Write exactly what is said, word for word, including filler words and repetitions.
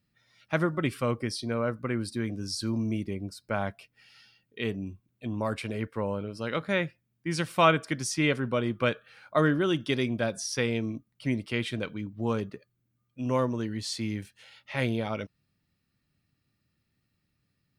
have everybody focus. You know, everybody was doing the Zoom meetings back in in March and April, and it was like, okay, these are fun. It's good to see everybody, but are we really getting that same communication that we would normally receive hanging out?